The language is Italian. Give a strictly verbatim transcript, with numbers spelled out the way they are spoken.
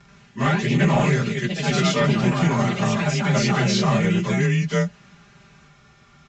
ma anche di memoria, perché è necessario continuare a ripensare le proprie vite